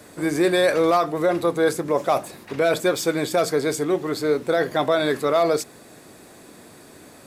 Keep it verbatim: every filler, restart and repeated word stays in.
De zile la guvern totul este blocat. De-abia aștept să liniștească aceste lucruri, să treacă campania electorală.